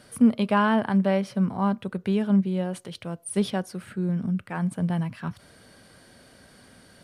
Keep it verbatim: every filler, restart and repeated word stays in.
Egal an welchem Ort du gebären wirst, dich dort sicher zu fühlen und ganz in deiner Kraft.